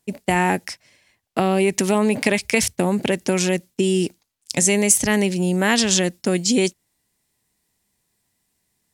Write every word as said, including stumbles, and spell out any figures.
tak je to veľmi krehké v tom, pretože ty z jednej strany vnímaš, že to dieťa